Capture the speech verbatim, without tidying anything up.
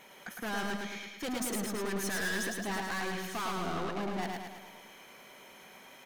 from fitness influencers that I follow and that